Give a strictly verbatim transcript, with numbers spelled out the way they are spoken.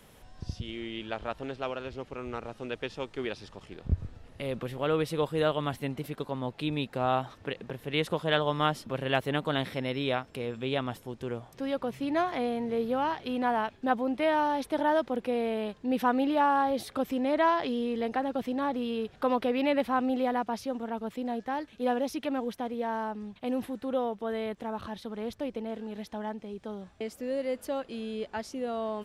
Si las razones laborales no fueran una razón de peso, ¿qué hubieras escogido? Eh, pues igual hubiese cogido algo más científico como química. Pre prefería escoger algo más pues, relacionado con la ingeniería, que veía más futuro. Estudio cocina en Leioa y nada, me apunté a este grado porque mi familia es cocinera y le encanta cocinar y como que viene de familia la pasión por la cocina y tal. Y la verdad sí que me gustaría en un futuro poder trabajar sobre esto y tener mi restaurante y todo. Estudio Derecho y ha sido